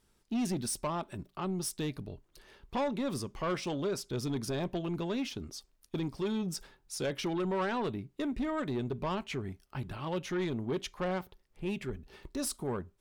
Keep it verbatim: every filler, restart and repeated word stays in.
easy to spot and unmistakable. Paul gives a partial list as an example in Galatians. It includes sexual immorality, impurity and debauchery, idolatry and witchcraft, hatred, discord,